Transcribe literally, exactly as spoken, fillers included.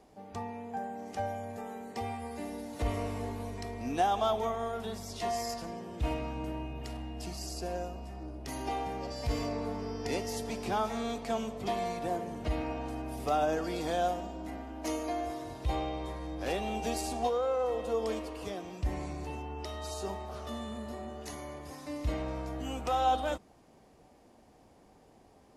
Now my world is just an empty cell. It's become complete and fiery hell. In this world, oh, it can be so cruel. But when